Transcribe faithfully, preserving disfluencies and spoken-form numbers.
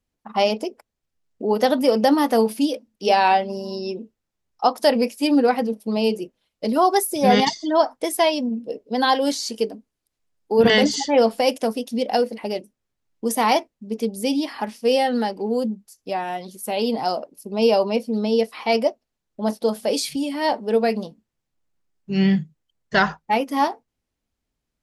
في حياتك، وتاخدي قدامها توفيق يعني اكتر بكتير من الواحد في المية دي، اللي هو بس يعني عارف اللي ماشي. هو تسعي ب- من على الوش كده، وربنا ماشي. سبحانه يوفقك توفيق كبير قوي في الحاجات دي. وساعات بتبذلي حرفيا مجهود يعني تسعين او في المية او مية في المية في حاجة، وما تتوفقيش فيها بربع جنيه. امم. صح. ساعتها